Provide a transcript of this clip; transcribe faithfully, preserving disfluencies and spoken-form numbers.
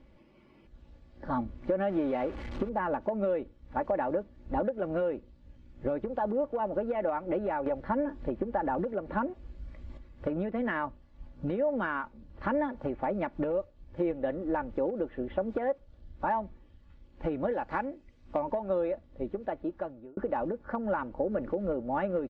Không, cho nên vì vậy chúng ta là con người phải có đạo đức, đạo đức làm người. Rồi chúng ta bước qua một cái giai đoạn để vào dòng thánh thì chúng ta đạo đức làm thánh. Thì như thế nào? Nếu mà thánh thì phải nhập được thiền định, làm chủ được sự sống chết, phải không? Thì mới là thánh. Còn con người thì chúng ta chỉ cần giữ cái đạo đức không làm khổ mình khổ người, mọi người